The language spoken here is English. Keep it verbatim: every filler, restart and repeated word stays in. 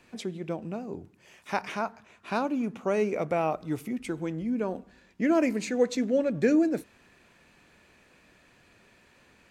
answer you don't know. How, how, how do you pray about your future when you don't, you're not even sure what you want to do in the future?